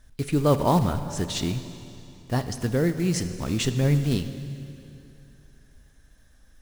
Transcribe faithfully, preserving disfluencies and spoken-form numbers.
If you love Alma, said she, that is the very reason why you should marry me.